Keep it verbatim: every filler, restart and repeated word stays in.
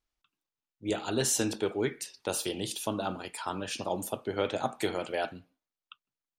Wir alle sind beruhigt, dass wir nicht von der amerikanischen Raumfahrtbehörde abgehört werden.